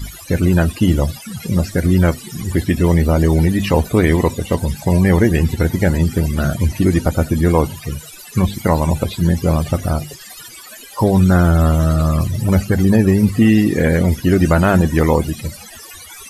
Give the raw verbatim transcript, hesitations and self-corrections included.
sterlina al chilo. Una sterlina in questi giorni vale uno virgola diciotto euro, perciò con, con un euro e venti praticamente una, un chilo di patate biologiche non si trovano facilmente da un'altra parte. Con uh, una sterlina e venti eh, un chilo di banane biologiche.